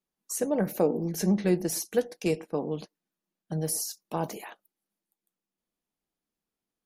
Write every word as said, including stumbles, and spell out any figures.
Similar folds include the split gatefold and the spadia.